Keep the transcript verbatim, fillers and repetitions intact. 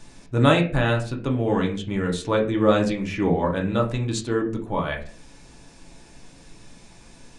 The night passed at the moorings near a slightly rising shore, and nothing disturbed the quiet.